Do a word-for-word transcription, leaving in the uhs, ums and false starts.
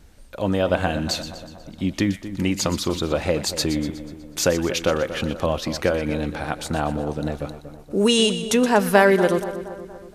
On the other hand, you do need some sort of a head to say which direction the party's going in, and perhaps now more than ever. We do have very little